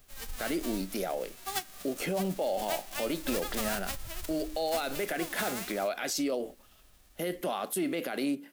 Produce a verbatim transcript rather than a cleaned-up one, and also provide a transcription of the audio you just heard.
甲你围掉的，有恐怖吼，互你着惊啦；有黑暗要甲你砍掉的，还是有迄大水要甲你